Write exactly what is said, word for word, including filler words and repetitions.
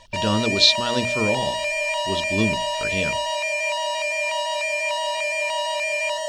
The dawn that was smiling for all was gloomy for him.